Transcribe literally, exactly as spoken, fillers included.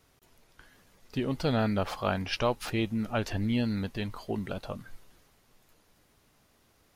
Die untereinander freien Staubfäden alternieren mit den Kronblättern.